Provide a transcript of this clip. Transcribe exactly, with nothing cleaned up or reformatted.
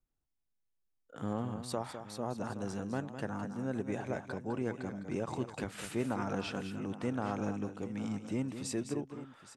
اه صح صح، ده احنا زمان كان عندنا اللي بيحلق كابوريا كان بياخد كفين على شلوتين على اللوكميتين في صدره